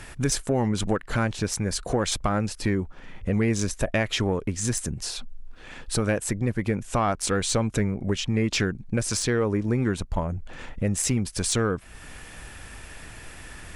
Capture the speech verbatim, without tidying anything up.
This form is what consciousness corresponds to and raises to actual existence, so that significant thoughts are something which nature necessarily lingers upon and seems to serve.